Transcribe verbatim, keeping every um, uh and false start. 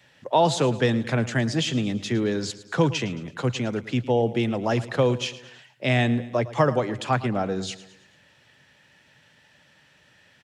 also been kind of transitioning into is coaching, coaching other people, being a life coach. And like part of what you're talking about is